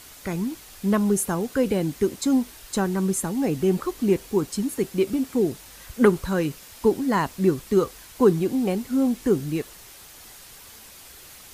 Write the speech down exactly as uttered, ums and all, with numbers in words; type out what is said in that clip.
Cánh năm mươi sáu cây đèn tượng trưng cho năm mươi sáu ngày đêm khốc liệt của chiến dịch Điện Biên Phủ, đồng thời cũng là biểu tượng của những nén hương tưởng niệm.